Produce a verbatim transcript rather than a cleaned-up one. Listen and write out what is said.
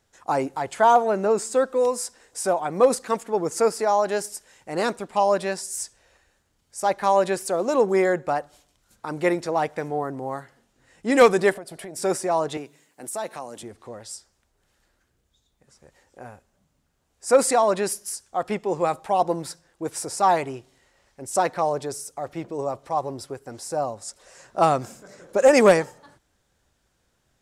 I, I travel in those circles, so I'm most comfortable with sociologists and anthropologists. Psychologists are a little weird, but I'm getting to like them more and more. You know the difference between sociology and psychology, of course. Uh, sociologists are people who have problems with society, and psychologists are people who have problems with themselves. Um, but anyway,